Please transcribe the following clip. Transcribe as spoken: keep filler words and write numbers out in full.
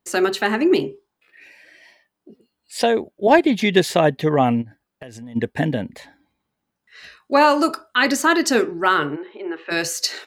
so much for having me. So why did you decide to run as an independent? Well, look, I decided to run in the first